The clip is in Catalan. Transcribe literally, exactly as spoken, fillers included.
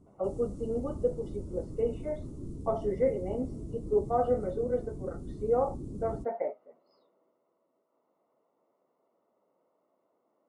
el contingut de possibles queixes o suggeriments i proposa mesures de correcció dels defectes.